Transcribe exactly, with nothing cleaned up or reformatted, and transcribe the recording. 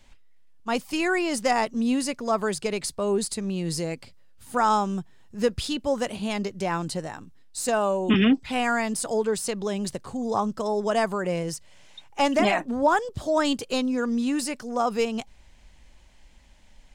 My theory is that music lovers get exposed to music from the people that hand it down to them. So mm-hmm. parents, older siblings, the cool uncle, whatever it is. And then yeah. at one point in your music loving